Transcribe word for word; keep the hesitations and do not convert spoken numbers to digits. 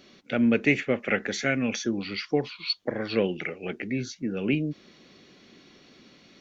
Tanmateix va fracassar en els seus esforços per resoldre la crisi de l'Índia.